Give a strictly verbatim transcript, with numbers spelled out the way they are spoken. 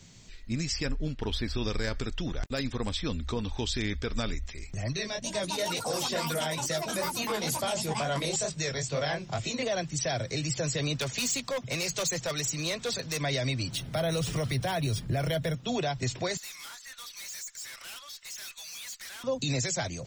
inician un proceso de reapertura. La información con José Pernalete. La emblemática vía de Ocean Drive se ha convertido en espacio para mesas de restaurante a fin de garantizar el distanciamiento físico en estos establecimientos de Miami Beach. Para los propietarios, la reapertura después de más de dos meses cerrados es algo muy esperado y necesario.